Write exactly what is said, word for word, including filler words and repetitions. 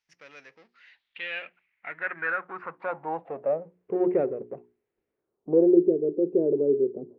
पहले देखो कि अगर मेरा कोई सच्चा दोस्त होता तो वो क्या करता, मेरे लिए क्या करता, क्या एडवाइस देता।